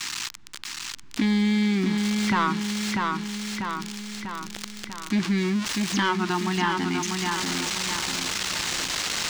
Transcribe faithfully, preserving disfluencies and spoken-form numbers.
Hum, tá, tá, tá, tá, tá. Uhum, uhum. Ah, vou dar uma olhada, ah, vou dar uma olhada.